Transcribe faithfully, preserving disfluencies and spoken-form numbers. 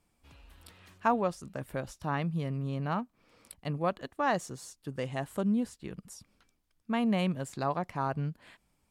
How was it their first time here in Jena? And what advices do they have for new students? My name is Laura Kaden.